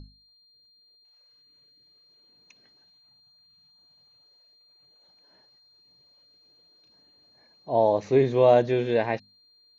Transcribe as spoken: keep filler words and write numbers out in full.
哦，所以说就是还